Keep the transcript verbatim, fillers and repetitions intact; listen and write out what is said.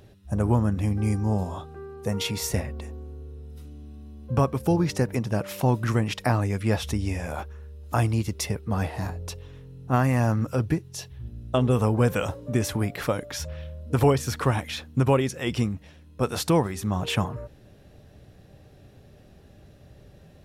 and a woman who knew more than she said. But before we step into that fog-drenched alley of yesteryear, I need to tip my hat. I am a bit under the weather this week, folks. The voice is cracked, the body is aching, but the stories march on.